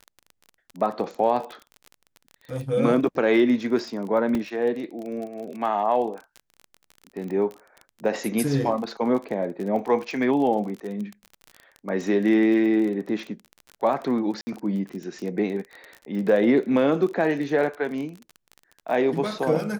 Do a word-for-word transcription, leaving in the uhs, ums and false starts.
bato a foto, uhum. mando para ele e digo assim, agora me gere um, uma aula, entendeu? Das seguintes Sim. formas como eu quero, entendeu? É um prompt meio longo, entende? Mas ele, ele tem acho que quatro ou cinco itens, assim, é bem... E daí mando, cara, ele gera para mim, aí eu que vou bacana, só...